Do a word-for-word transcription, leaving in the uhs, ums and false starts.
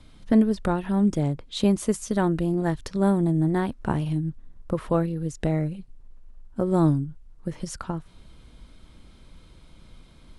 Finn was brought home dead. She insisted on being left alone in the night by him before he was buried, alone with his coffin.